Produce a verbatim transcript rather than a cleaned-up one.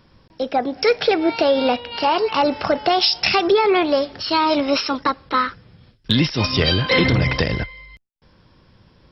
Et comme toutes les bouteilles Lactel, elle protège très bien le lait. Tiens, elle veut son papa. L'essentiel est dans Lactel.